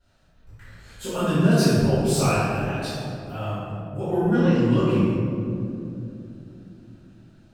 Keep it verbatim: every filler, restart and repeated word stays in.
So on the nuts and bolts side of that, um, what we're really looking